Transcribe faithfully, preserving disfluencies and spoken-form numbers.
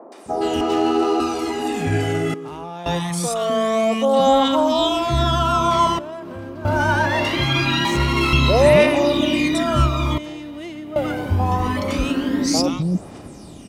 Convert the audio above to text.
I saw the heart only to we were parting.